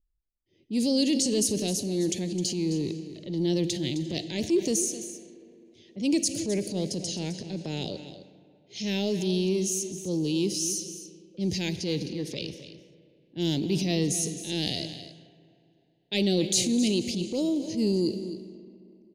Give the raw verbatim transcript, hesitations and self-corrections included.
You've alluded to this with us when we were talking to you at another time, but I think this, I think it's critical to talk about how these beliefs impacted your faith. Um, because uh, I know too many people who